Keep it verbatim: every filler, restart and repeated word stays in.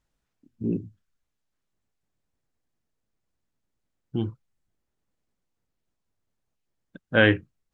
مم. مم. ايوه.